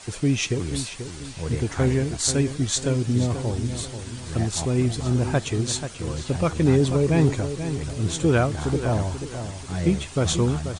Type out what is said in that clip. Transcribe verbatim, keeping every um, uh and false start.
The three ships, with the treasure safely stowed in their holds, and the slaves under hatches, the buccaneers weighed anchor and stood out to the power. Each vessel